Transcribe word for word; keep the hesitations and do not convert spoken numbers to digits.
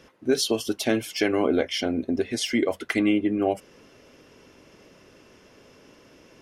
This was the tenth general election in the history of the Canadian North.